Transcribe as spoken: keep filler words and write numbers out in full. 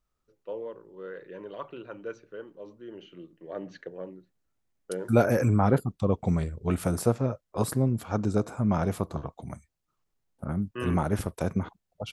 تتطور، ويعني العقل الهندسي، فاهم قصدي؟ مش المهندس كمهندس، فاهم؟ لا، المعرفة التراكمية والفلسفة أصلا في حد ذاتها معرفة تراكمية. تمام، امم. المعرفة بتاعتنا إحنا